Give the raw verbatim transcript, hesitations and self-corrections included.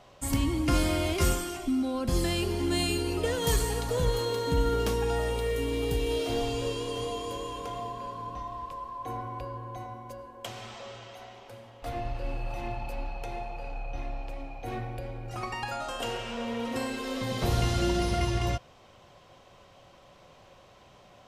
Xin đến một mình mình đơn côi.